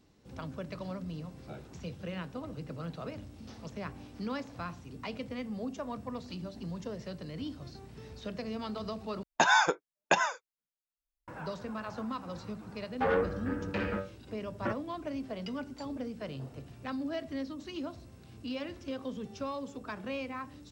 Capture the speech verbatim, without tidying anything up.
tan fuerte como los míos, se frena todo y te pones tú a ver. O sea, no es fácil. Hay que tener mucho amor por los hijos y mucho deseo de tener hijos. Suerte que Dios mandó dos por uno. Dos embarazos más para dos hijos que quiera tener, pues es mucho. Pero para un hombre diferente, un artista hombre diferente. La mujer tiene sus hijos y él sigue con su show, su carrera,